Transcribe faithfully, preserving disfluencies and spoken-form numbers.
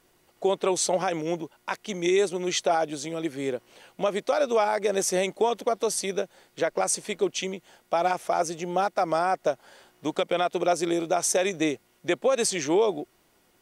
contra o São Raimundo, aqui mesmo no estádiozinho Oliveira. Uma vitória do Águia nesse reencontro com a torcida já classifica o time para a fase de mata-mata do Campeonato Brasileiro da Série D. Depois desse jogo,